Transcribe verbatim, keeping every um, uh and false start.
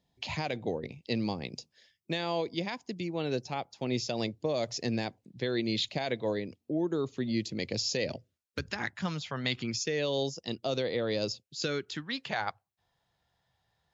category in mind. Now, you have to be one of the top twenty selling books in that very niche category in order for you to make a sale. But that comes from making sales and other areas. So to recap,